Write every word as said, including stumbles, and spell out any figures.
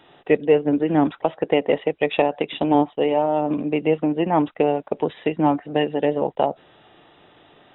ir diezgan zināms, paskatieties iepriekšējā tikšanās, jā, bija diezgan zināms, ka, ka puses iznāks bez rezultātu.